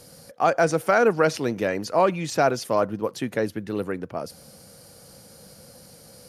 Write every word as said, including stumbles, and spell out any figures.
I, as a fan of wrestling games, are you satisfied with what two K's been delivering the past?